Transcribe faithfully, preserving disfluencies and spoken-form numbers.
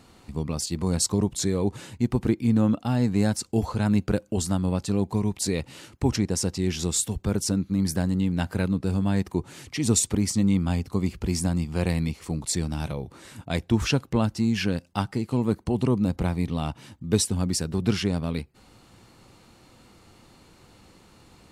V oblasti boja s korupciou je popri inom aj viac ochrany pre oznamovateľov korupcie. Počíta sa tiež so sto percent zdanením nakradnutého majetku, či so sprísnením majetkových priznaní verejných funkcionárov. Aj tu však platí, že akékoľvek podrobné pravidlá, bez toho, aby sa dodržiavali,